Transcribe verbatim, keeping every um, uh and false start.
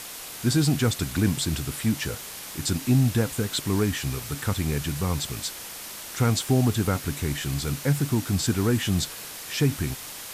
This isn't just a glimpse into the future, it's an in-depth exploration of the cutting-edge advancements, transformative applications and ethical considerations shaping